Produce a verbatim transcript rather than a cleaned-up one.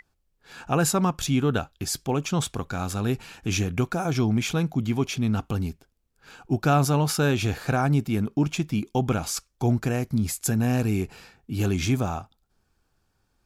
Ale sama příroda i společnost prokázaly, že dokážou myšlenku divočiny naplnit. Ukázalo se, že chránit jen určitý obraz, konkrétní scenérii, je-li živá,